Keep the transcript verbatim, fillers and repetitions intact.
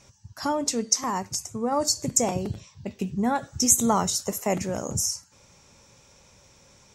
counter-attacked throughout the day but could not dislodge the Federals.